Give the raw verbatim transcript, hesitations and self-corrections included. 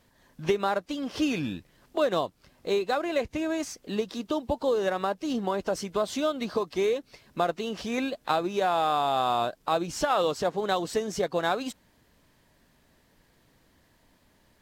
de Martín Gil. Bueno, eh, Gabriela Esteves le quitó un poco de dramatismo a esta situación, dijo que Martín Gil había avisado, o sea, fue una ausencia con aviso.